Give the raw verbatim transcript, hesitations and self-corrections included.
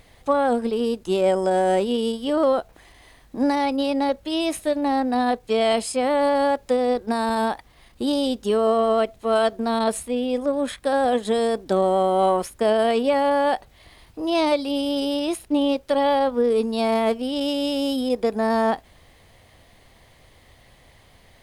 Поглядела ее на не написано на пящатына. Идет под нас Илушка жидовская, ни лист, ни травы не видно.